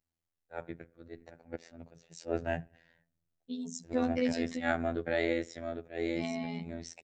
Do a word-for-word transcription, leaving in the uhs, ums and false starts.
sabe, pra poder estar conversando com as pessoas, né? Isso, eu Resolver um cara assim, acredito. ah, mando pra esse, mando pra esse, pra É, quem eu esqueço.